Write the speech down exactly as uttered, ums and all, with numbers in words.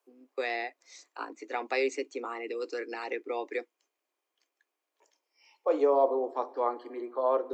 comunque, anzi tra un paio di settimane devo tornare proprio. Poi io avevo fatto anche, mi ricordo,